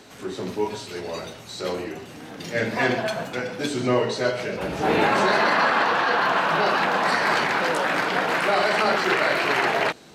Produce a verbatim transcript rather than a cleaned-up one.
for some books they want to sell you. And, and this is no exception. No, that's not true, actually.